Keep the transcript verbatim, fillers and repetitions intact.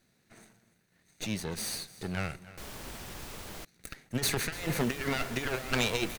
Jesus did not. And this refrain from Deuteronomy eight